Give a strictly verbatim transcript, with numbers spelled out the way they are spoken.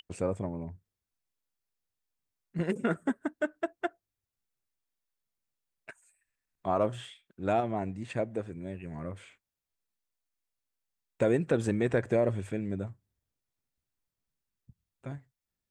مسلسلات رمضان. معرفش، لا ما عنديش هبدة في دماغي، معرفش. طب انت بذمتك تعرف الفيلم ده؟ طيب.